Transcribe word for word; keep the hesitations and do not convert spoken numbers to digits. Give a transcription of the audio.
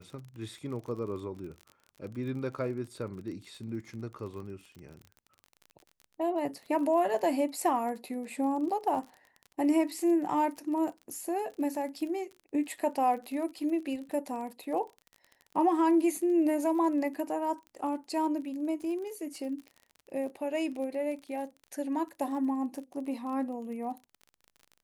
riskin o kadar azalıyor. Ya birinde kaybetsen bile ikisinde üçünde kazanıyorsun yani. Evet. Ya bu arada hepsi artıyor şu anda da. Hani hepsinin artması mesela kimi üç kat artıyor, kimi bir kat artıyor. Ama hangisinin ne zaman ne kadar at- artacağını bilmediğimiz için e, parayı bölerek yatırmak daha mantıklı bir hal oluyor.